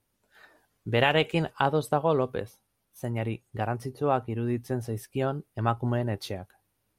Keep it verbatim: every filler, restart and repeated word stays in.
Berarekin ados dago Lopez, zeinari garrantzitsuak iruditzen zaizkion emakumeen etxeak.